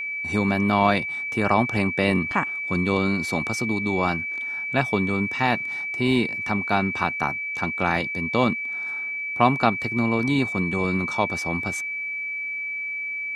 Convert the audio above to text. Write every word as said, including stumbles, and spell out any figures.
Humanoid ที่ร้องเพลงเป็นหุ่นยนต์ส่งพัสดุด่วนและหุ่นยนต์แพทย์ที่ทำการผ่าตัดทางไกลเป็นต้นพร้อมกับเทคโนโลยีหุ่นยนต์เข้าผสมผสาน